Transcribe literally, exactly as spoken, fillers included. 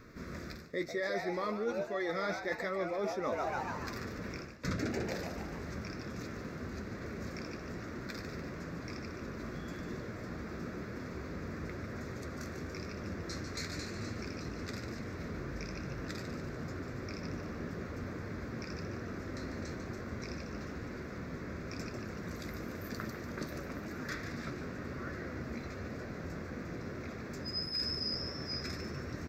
Hey Chaz, your mom rooting for you, huh? She got kind of emotional.